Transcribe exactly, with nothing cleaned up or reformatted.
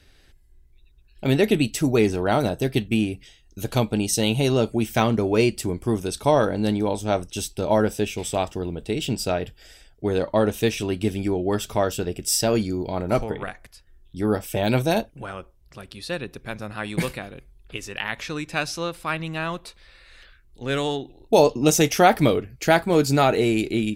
I mean, there could be two ways around that. There could be the company saying, hey, look, we found a way to improve this car. And then you also have just the artificial software limitation side, where they're artificially giving you a worse car so they could sell you on an upgrade. Correct. You're a fan of that? Well, like you said, it depends on how you look at it. Is it actually Tesla finding out little... Well, let's say track mode. Track mode's not a, a